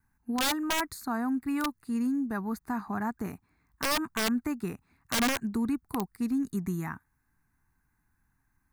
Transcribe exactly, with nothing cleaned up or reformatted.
Walmart ᱥᱵᱚᱝᱠᱨᱤᱭᱚ ᱠᱤᱨᱤᱧ ᱵᱮᱵᱚᱥᱛᱟ ᱦᱚᱨᱟᱛᱮ ᱟᱢ ᱟᱢᱛᱮᱜᱮ ᱟᱢᱟᱜ ᱫᱩᱨᱤᱵ ᱠᱚ ᱠᱤᱨᱤᱧ ᱤᱫᱤᱭᱟ ᱾